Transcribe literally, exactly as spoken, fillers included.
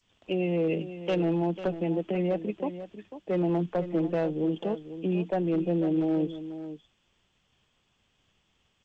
Eh, tenemos paciente pediátrico, tenemos pacientes adultos y también tenemos